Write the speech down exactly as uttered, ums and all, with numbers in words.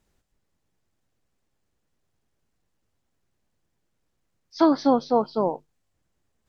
そうそうそうそう。